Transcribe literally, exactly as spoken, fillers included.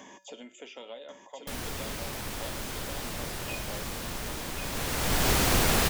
Zu dem Fischereiabkommen wird dann noch